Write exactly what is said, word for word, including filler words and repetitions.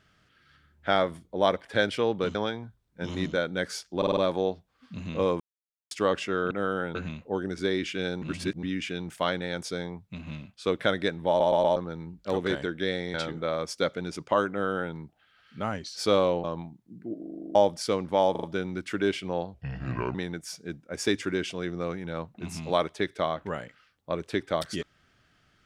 have a lot of potential, but failing and need Mhm. that next level Mhm. of structure and Mhm. organization, Mhm. distribution, financing. Mhm. So kind of get involved and elevate Okay. their game Got and you. uh, step in as a partner. And Nice. so um, involved, so involved in the traditional. Mhm. I mean, it's it, I say traditional, even though you know it's a Mhm. lot of TikTok, Right. a lot of TikTok Yeah. stuff.